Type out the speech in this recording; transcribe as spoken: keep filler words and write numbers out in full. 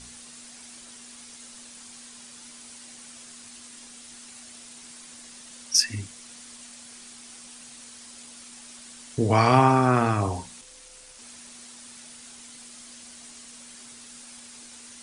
Sí. ¡Guau!